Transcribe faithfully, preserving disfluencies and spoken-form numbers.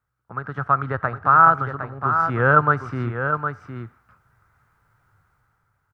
Momento onde a família está em paz, onde todo mundo se ama e se ama e se